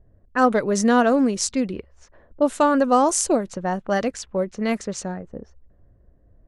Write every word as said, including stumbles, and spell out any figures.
Albert was not only studious, but fond of all sorts of athletic sports and exercises.